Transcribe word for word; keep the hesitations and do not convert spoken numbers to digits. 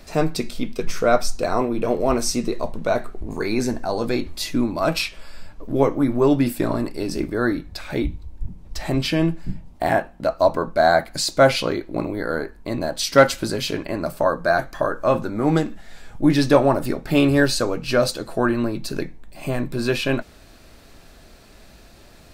attempt to keep the traps down. We don't want to see the upper back raise and elevate too much. What we will be feeling is a very tight tension at the upper back, especially when we are in that stretch position in the far back part of the movement. We just don't want to feel pain here, so adjust accordingly to the hand position.